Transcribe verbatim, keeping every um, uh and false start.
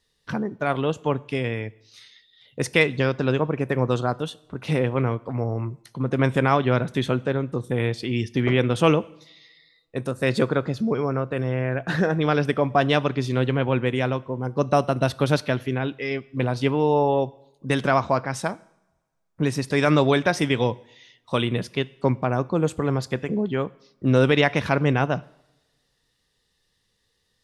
dejan entrarlos porque es que yo te lo digo porque tengo dos gatos, porque, bueno, como como te he mencionado, yo ahora estoy soltero, entonces y estoy viviendo solo. Entonces, yo creo que es muy bueno tener animales de compañía, porque si no yo me volvería loco. Me han contado tantas cosas que al final, eh, me las llevo del trabajo a casa, les estoy dando vueltas y digo: "Jolín, es que comparado con los problemas que tengo yo, no debería quejarme nada".